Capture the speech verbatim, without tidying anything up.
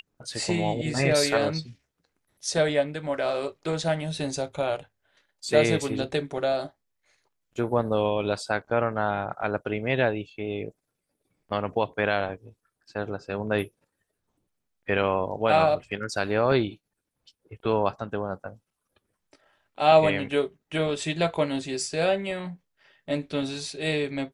hace como Sí, un y se mes, algo habían, así. se habían demorado dos años en sacar la Sí, sí, yo, segunda temporada. yo cuando la sacaron a, a la primera dije, no, no puedo esperar a que hacer la segunda, y, pero bueno, al Ah, final salió y estuvo bastante buena también. ah, bueno, Porque yo, yo sí la conocí este año, entonces eh, me